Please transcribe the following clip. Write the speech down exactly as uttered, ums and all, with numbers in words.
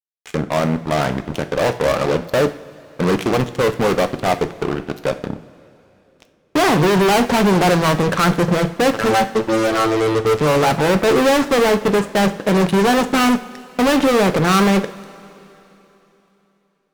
online. You can check it also on our website. And Rachel, why don't you tell us more about the topics that we were discussing? Yeah, we love talking about evolving consciousness, both collectively and on an individual level, but we also like to discuss energy renaissance, energy economics,